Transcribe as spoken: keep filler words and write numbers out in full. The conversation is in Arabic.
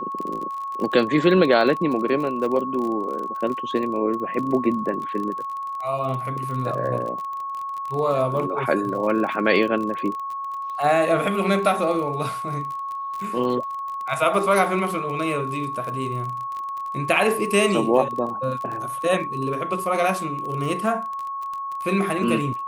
وكان في فيلم جعلتني مجرما ده برضو دخلته سينما وبحبه جدا الفيلم ده. اه انا بحب الفيلم ده برضه. هو برضه اللي ح- اللي هو اللي حماقي غنى فيه. آه انا بحب الاغنيه بتاعته قوي والله. مم. انا ساعات بتفرج على فيلم عشان الاغنيه دي بالتحديد يعني. انت عارف ايه طب تاني؟ واحدة آه، افلام اللي بحب اتفرج عليها عشان اغنيتها، فيلم حليم مم. كريم.